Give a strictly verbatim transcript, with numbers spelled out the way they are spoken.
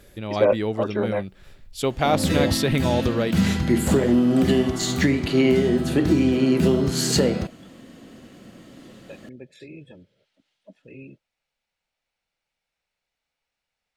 you know, I'd be over the moon. So Pasternak's saying all the right. Befriended street kids for evil's sake. Second big siege and three